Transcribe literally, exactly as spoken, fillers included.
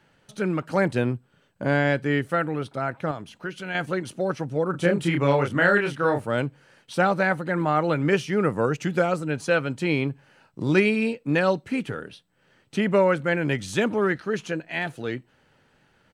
Justin McClinton at the Federalist dot com. Christian athlete and sports reporter Tim Tebow has married his girlfriend, South African model and Miss Universe two thousand seventeen, Lee Nell Peters. Tebow has been an exemplary Christian athlete